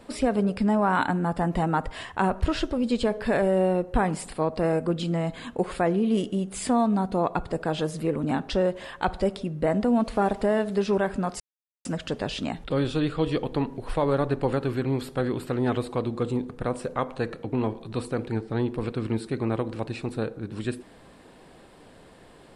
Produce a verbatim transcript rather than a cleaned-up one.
Dyskusja wyniknęła na ten temat. A proszę powiedzieć, jak Państwo te godziny uchwalili i co na to aptekarze z Wielunia? Czy apteki będą otwarte w dyżurach nocnych, czy też nie? To jeżeli chodzi o tą uchwałę Rady Powiatu w Wieluniu w sprawie ustalenia rozkładu godzin pracy aptek ogólnodostępnych na terenie powiatu wieluńskiego na rok dwa tysiące dwudziesty